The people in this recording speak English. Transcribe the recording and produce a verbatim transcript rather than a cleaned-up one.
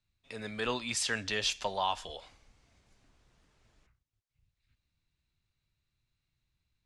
In the Middle Eastern dish falafel.